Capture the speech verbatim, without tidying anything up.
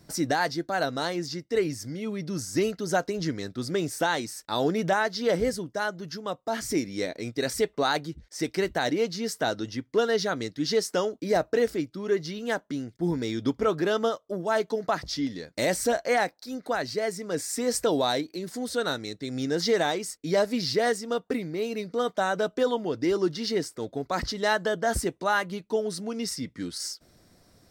Cidade para mais de três mil e duzentos atendimentos mensais. A unidade é resultado de uma parceria entre a CEPLAG, Secretaria de Estado de Planejamento e Gestão, e a Prefeitura de Inhapim, por meio do programa Uai Compartilha. Essa é a quinquagésima sexta Uai em funcionamento em Minas Gerais e a vigésima primeira implantada pelo modelo de gestão compartilhada da CEPLAG com os municípios.